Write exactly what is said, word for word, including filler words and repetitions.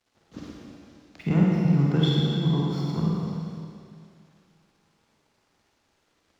пять неудачных уродства